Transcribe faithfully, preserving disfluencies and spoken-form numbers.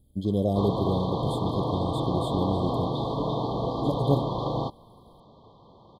in generale per le persone che conosco del Sud America. Ma guarda,